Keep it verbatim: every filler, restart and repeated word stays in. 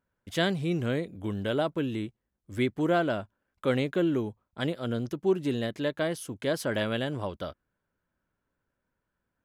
थंयच्यान ही न्हंय गुंडलापल्ली, वेपुराला, कणेकल्लू आनी अनंतपूर जिल्ल्यांतल्या कांय सुक्या सड्यांवेल्यान व्हांवता.